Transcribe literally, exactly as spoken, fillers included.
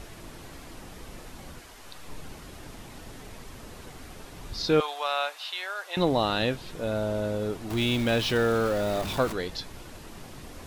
So uh, here in Alive, uh, we measure uh, heart rate.